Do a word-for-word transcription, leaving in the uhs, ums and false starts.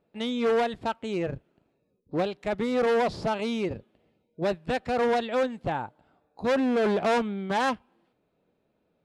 الغني والفقير والكبير والصغير والذكر والأنثى، كل الأمة